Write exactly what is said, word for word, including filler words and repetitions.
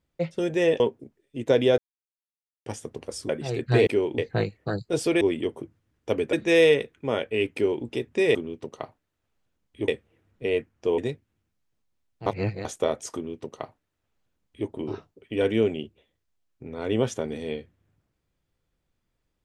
え、それで、イタリアパスタとかすごいしはいはい。てて、影響を受はいはい。け、それをよく食べた。で、まあ影響を受けて、作るとか、よくえーっと、ね、パはいはいはい。パスタ作るとか、よくあ、やるようになりましたね。